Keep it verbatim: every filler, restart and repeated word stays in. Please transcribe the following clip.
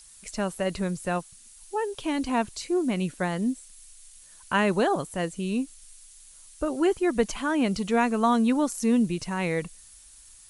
Foxtail said to himself, "One can't have too many friends." "I will," says he, "but with your battalion to drag along you will soon be tired."